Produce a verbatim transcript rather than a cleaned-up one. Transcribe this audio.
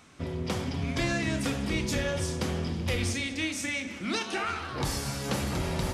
Millions of beaches, A C D C, look out!